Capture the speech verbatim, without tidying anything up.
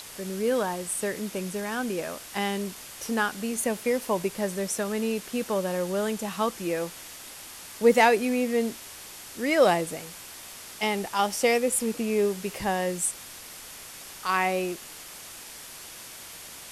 and realize certain things around you, and to not be so fearful because there's so many people that are willing to help you without you even realizing. And I'll share this with you because I